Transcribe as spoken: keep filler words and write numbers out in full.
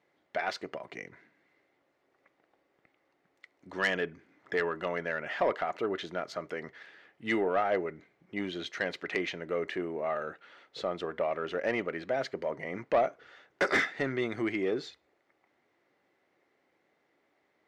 basketball game. Granted, they were going there in a helicopter, which is not something you or I would use as transportation to go to our sons or daughters or anybody's basketball game, but him being who he is,